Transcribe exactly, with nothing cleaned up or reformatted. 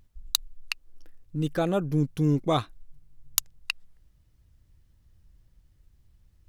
Nikana dutung pah.